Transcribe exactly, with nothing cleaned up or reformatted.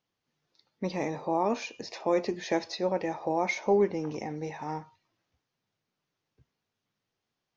Michael Horsch ist heute Geschäftsführer der Horsch Holding GmbH.